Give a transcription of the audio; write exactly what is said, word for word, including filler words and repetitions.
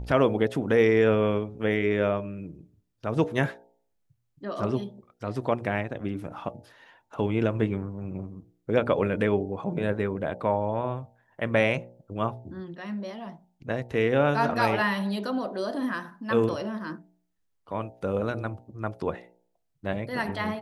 trao đổi một cái chủ đề ờ, về ờm, giáo dục nhá. Được, Giáo ok. dục giáo dục con cái, tại vì hầu, hầu như là mình với cả cậu là đều hầu như là đều đã có em bé đúng không? Ừ, có em bé rồi. Đấy, thế ờ, Còn dạo cậu này là hình như có một đứa thôi hả? Năm ừ tuổi thôi hả? con tớ là năm năm tuổi. Đấy, Tức là trai